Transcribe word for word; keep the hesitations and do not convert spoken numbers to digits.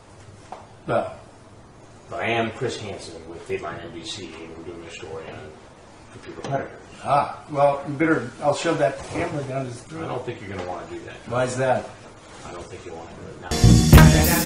Well, I am Chris Hansen with Dateline N B C, and we're doing a story on computer predators. Ah, well, you better, I'll shove that camera down his throat. I don't think you're going to want to do that. Why is that? I don't think you'll want to do it now.